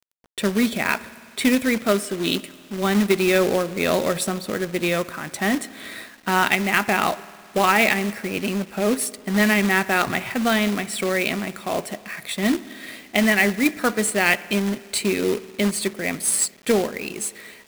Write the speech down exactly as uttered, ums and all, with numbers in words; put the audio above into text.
To recap, two to three posts a week, one video or reel or some sort of video content. Uh, I map out why I'm creating the post, and then I map out my headline, my story, and my call to action. And then I repurpose that into Instagram stories.